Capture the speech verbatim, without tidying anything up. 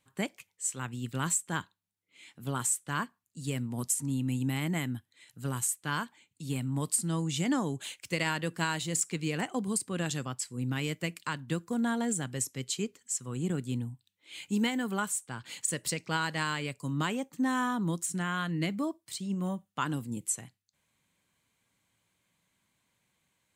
Svátek slaví Vlasta. Vlasta je mocným jménem. Vlasta je mocnou ženou, která dokáže skvěle obhospodařovat svůj majetek a dokonale zabezpečit svoji rodinu. Jméno Vlasta se překládá jako majetná, mocná nebo přímo panovnice.